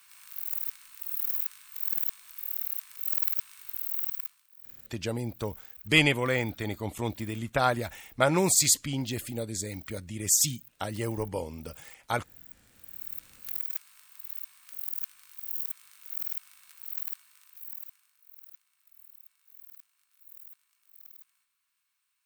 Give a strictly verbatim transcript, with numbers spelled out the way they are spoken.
Atteggiamento benevolente nei confronti dell'Italia, ma non si spinge fino ad esempio a dire sì agli Eurobond. Al